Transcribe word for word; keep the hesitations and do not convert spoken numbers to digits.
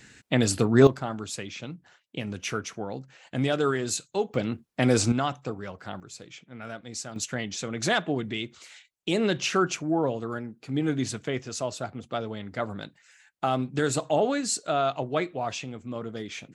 and is the real conversation in the church world, and the other is open and is not the real conversation. And now that may sound strange. So an example would be in the church world or in communities of faith, this also happens, by the way, in government, um, there's always uh, a whitewashing of motivation.